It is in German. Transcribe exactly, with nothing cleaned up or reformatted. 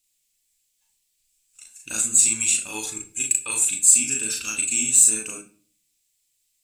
Lassen Sie mich auch mit Blick auf die Ziele der Strategie sehr deutlich